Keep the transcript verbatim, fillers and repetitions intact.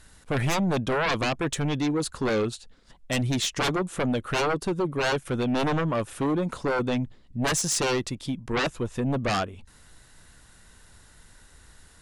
For him the door of opportunity was closed, and he struggled from the cradle to the grave for the minimum of food and clothing necessary to keep breath within the body.